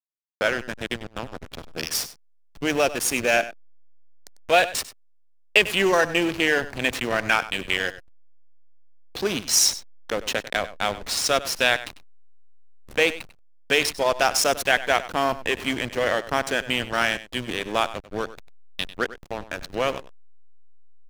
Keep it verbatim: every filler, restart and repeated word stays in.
better than hitting a no-hitter to the base. We'd love to see that. But if you are new here, and if you are not new here, please go check out our Substack, fake baseball dot substack dot com. If you enjoy our content, me and Ryan do a lot of work in written form as well.